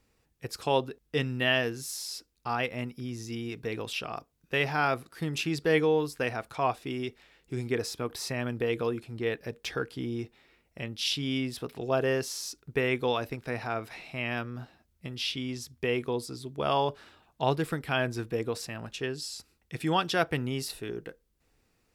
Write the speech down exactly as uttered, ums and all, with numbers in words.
It's called Inez, I N E Z Bagel Shop. They have cream cheese bagels. They have coffee. You can get a smoked salmon bagel. You can get a turkey and cheese with lettuce bagel. I think they have ham and cheese bagels as well. All different kinds of bagel sandwiches. If you want Japanese food,